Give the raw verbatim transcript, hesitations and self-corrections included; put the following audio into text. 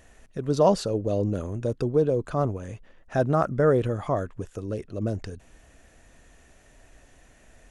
It was also well known that the widow Conway had not buried her heart with the late lamented.